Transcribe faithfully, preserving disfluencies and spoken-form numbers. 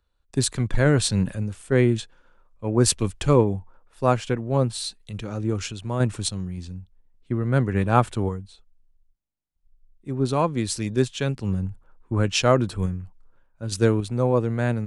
This comparison and the phrase, a wisp of tow, flashed at once into Alyosha's mind for some reason. He remembered it afterwards. It was obviously this gentleman who had shouted to him, as there was no other man in